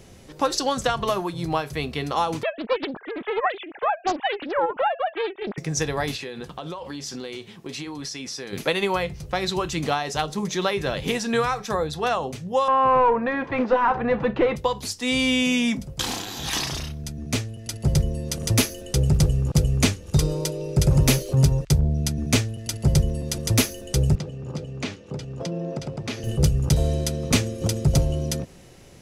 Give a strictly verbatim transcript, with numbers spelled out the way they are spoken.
Post the ones down below what you might think, and I will consideration a lot recently, which you will see soon. But anyway, thanks for watching, guys. I'll talk to you later. Here's a new outro as well. Whoa, new things are happening for K-pop Steve.